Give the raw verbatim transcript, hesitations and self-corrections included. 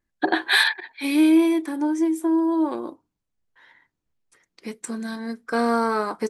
へえ、楽しそう。ベトナムか。ベ